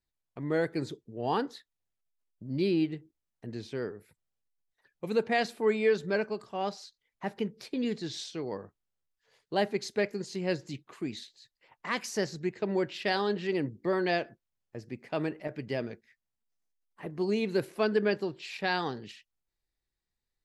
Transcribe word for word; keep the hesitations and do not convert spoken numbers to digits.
Americans want, need, and deserve. Over the past four years, medical costs have continued to soar. Life expectancy has decreased. Access has become more challenging, and burnout has become an epidemic. I believe the fundamental challenge